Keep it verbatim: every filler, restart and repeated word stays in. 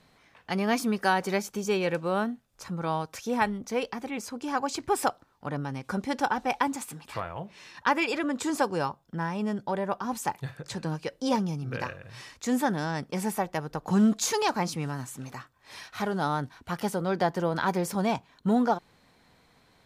안녕하십니까 지라시 디제이 여러분. 참으로 특이한 저희 아들을 소개하고 싶어서 오랜만에 컴퓨터 앞에 앉았습니다. 좋아요. 아들 이름은 준서고요. 나이는 올해로 아홉 살, 초등학교 이 학년입니다. 네. 준서는 여섯 살 때부터 곤충에 관심이 많았습니다. 하루는 밖에서 놀다 들어온 아들 손에 뭔가